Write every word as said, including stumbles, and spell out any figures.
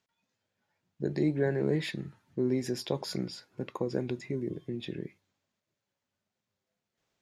The degranulation releases toxins that cause endothelial injury.